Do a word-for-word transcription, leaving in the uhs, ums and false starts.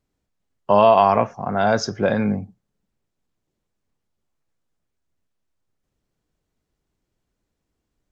اه اعرفها، انا اسف لاني.